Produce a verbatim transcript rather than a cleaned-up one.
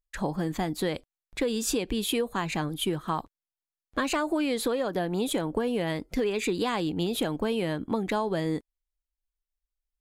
仇恨犯罪，这一切必须画上句号。玛莎呼吁所有的民选官员，特别是亚裔民选官员孟昭文